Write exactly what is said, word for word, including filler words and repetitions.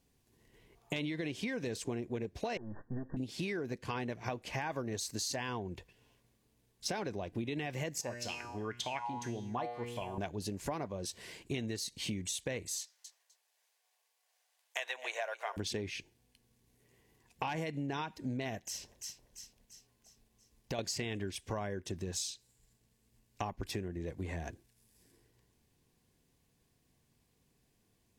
And you're going to hear this when it when it plays. You can hear the kind of how cavernous the sound sounded like. We didn't have headsets on. We were talking to a microphone that was in front of us in this huge space. And then we had our conversation. I had not met Doug Sanders prior to this opportunity that we had.